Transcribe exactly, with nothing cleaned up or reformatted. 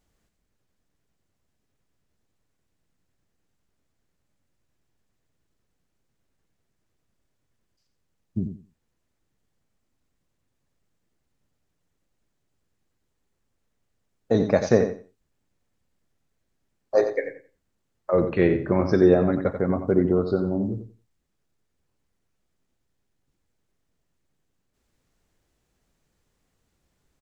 El café. Ok, ¿cómo se le llama el café más peligroso del mundo?